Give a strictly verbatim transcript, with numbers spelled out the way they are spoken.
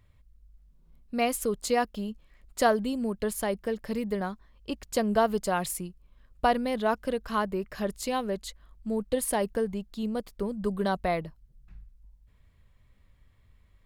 ਮੈਂ ਸੋਚਿਆ ਕੀ ਚੱਲਦੀ ਮੋਟਰਸਾਈਕਲ ਖ਼ਰੀਦਣਾ ਇੱਕ ਚੰਗਾ ਵਿਚਾਰ ਸੀ, ਪਰ ਮੈਂ ਰੱਖ ਰਖਾਅ ਦੇ ਖ਼ਰਚਿਆਂ ਵਿੱਚ ਮੋਟਰਸਾਈਕਲ ਦੀ ਕੀਮਤ ਤੋਂ ਦੁੱਗਣਾ ਪੈਡ